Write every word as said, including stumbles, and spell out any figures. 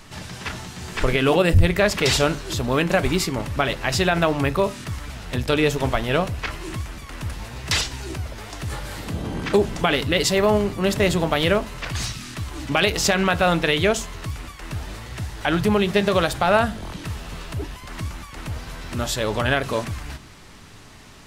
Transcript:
Porque luego de cerca es que son... se mueven rapidísimo. Vale, a ese le han dado un meco, el Toli de su compañero. Uh, vale, le, se ha llevado un, un este de su compañero. Vale, se han matado entre ellos. Al último lo intento con la espada. No sé, o con el arco.